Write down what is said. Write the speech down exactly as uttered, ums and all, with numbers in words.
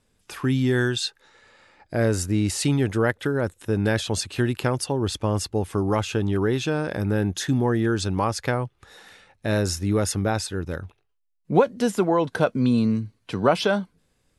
three years as the senior director at the National Security Council, responsible for Russia and Eurasia, and then two more years in Moscow as the U S ambassador there. What does the World Cup mean to Russia